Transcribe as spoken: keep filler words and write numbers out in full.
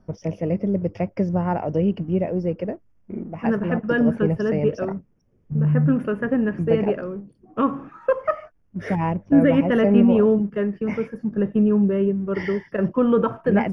المسلسلات اللي بتركز بقى على قضايا كبيرة قوي زي كده انا بحس انها بحب بقى بتضغطني المسلسلات نفسيا دي قوي، بصراحة. بحب المسلسلات النفسية دي بجد قوي. اه. مش عارفة، زي بحس ثلاثين انه يوم، كان في مسلسل اسمه ثلاثين يوم باين برضو، كان كله ضغط لا، نفسي.